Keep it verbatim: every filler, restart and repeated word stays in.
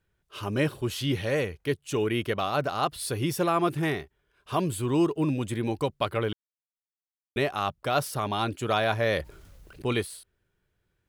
हमें खुशी है कि चोरी के बाद आप सही सलामत हैं। हम ज़रूर उन मुजरिमों को पकड़ लेंगे जिन्होंने आपका सामान चुराया है। पुलिस